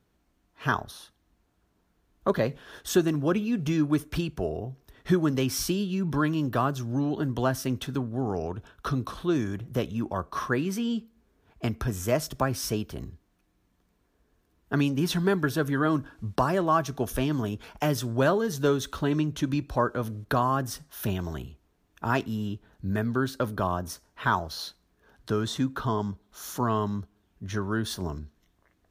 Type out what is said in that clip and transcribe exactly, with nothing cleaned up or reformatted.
house. Okay, so then what do you do with people who, when they see you bringing God's rule and blessing to the world, conclude that you are crazy and possessed by Satan? I mean, these are members of your own biological family, as well as those claiming to be part of God's family, that is members of God's house, those who come from Jerusalem.